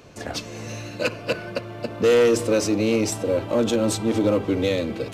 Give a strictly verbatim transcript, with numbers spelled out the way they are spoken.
Destra, sinistra, oggi non significano più niente.